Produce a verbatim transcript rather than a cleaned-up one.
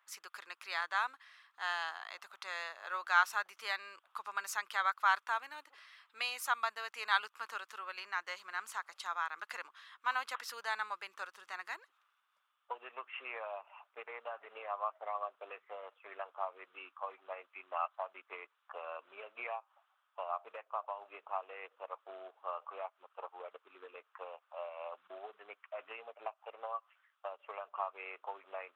සිදු කරන ක්‍රියාදාම එතකොට රෝග ආසාදිතයන් කොපමණ සංඛ්‍යාවක් වාර්තා වෙනවද මේ සම්බන්ධව තියෙන අලුත්ම තොරතුරු වලින් අද එහෙමනම් සාකච්ඡාව ආරම්භ කරමු. මනෝජ් අපි සූදානම් ඔබෙන් තොරතුරු දැනගන්න. ඔබලුක්ෂි පෙරේදා දිනේ අවසරාවන්ත ලෙස ශ්‍රී ලංකාවේදී කොවිඩ් නයින්ටීන් ආසාදිතෙක් මිය ගියා. අපි දැක්කා පහුගිය කාලේ කරපු ක්‍රියාත්මක කරපු වැඩපිළිවෙලක බොහෝ දෙනෙක් ඇගීමට ලක් කරනවා. ශ්‍රී ලංකාවේ කොවිඩ්